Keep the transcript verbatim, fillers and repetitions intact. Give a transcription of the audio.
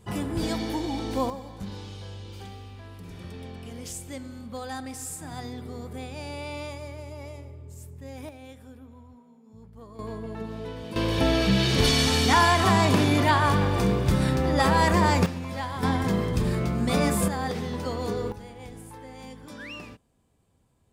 che mi occupo, che le stembola me salgo de este grupo. La ra ira, la ra ira, me salgo de este grupo.